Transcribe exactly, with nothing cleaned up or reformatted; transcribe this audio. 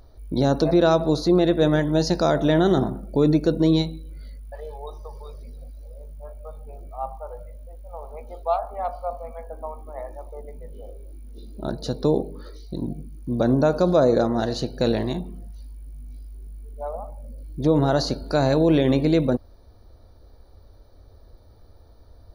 या तो फिर आप उसी मेरे पेमेंट में से काट लेना ना, कोई दिक्कत नहीं है। अरे वो तो कोई दिक्कत नहीं है सर, पर आपका रजिस्ट्रेशन होने के बाद ही आपका पेमेंट अकाउंट में आएगा, पहले कैसे आएगा? अच्छा, तो बंदा कब आएगा हमारे सिक्का लेने? जो हमारा सिक्का है वो लेने के लिए बंदा